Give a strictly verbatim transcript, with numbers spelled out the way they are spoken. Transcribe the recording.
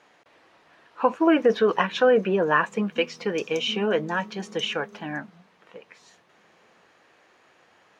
Hopefully this will actually be a lasting fix to the issue and not just a short-term fix.